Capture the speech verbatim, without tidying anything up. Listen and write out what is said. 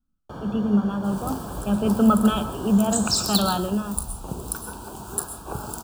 किसी को मना कर दो या फिर तुम अपना इधर करवा लो ना।